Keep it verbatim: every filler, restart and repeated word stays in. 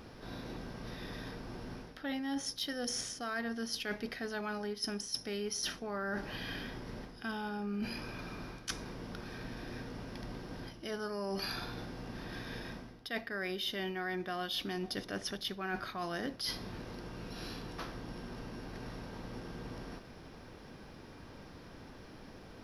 Putting this to the side of the strip because I want to leave some space for um, a little decoration or embellishment, if that's what you want to call it.